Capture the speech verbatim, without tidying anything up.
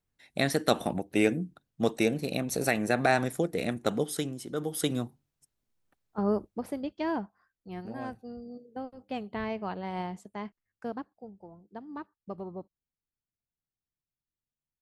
Em sẽ tập khoảng một tiếng. Một tiếng thì em sẽ dành ra ba mươi phút để em tập boxing. Chị biết boxing không? Ừ, boxing biết chứ. Những Đúng rồi. ờ, đôi chàng trai gọi là sao ta, cơ bắp cuồn cuộn, đấm bắp bập bập bập.